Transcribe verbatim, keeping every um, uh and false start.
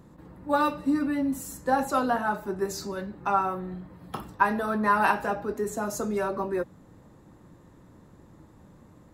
Well, humans, that's all I have for this one. Um, I know now after I put this out, some of y'all gonna be